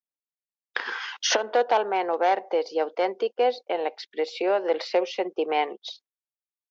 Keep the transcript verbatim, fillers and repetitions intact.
Són totalment obertes i autèntiques en l'expressió dels seus sentiments.